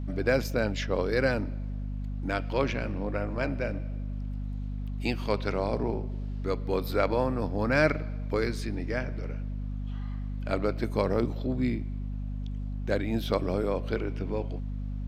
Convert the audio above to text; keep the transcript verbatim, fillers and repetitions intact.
به دستن، شاعرن، نقاشن، هنرمندن. این خاطره ها رو با زبان و هنر بایستی نگه دارن. البته کارهای خوبی در این سالهای آخر اتفاق